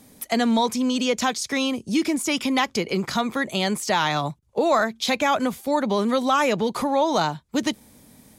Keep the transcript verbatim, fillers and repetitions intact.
And a multimedia touchscreen, you can stay connected in comfort and style. Or check out an affordable and reliable Corolla with a